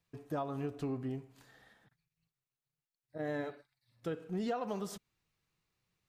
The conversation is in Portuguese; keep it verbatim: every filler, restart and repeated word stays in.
dela no YouTube. É, e ela manda